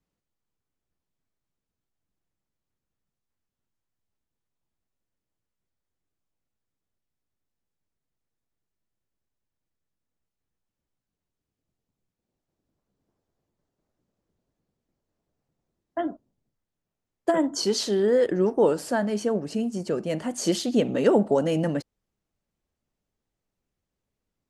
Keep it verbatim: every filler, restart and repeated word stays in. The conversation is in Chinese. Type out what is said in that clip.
但但其实如果算那些五星级酒店，它其实也没有国内那么